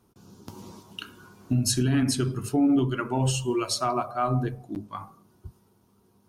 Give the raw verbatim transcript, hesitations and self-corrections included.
Un silenzio profondo gravò sulla sala calda e cupa.